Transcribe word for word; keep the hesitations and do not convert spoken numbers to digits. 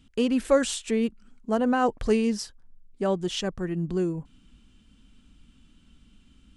eighty-first Street. Let him out, please," yelled the shepherd in blue.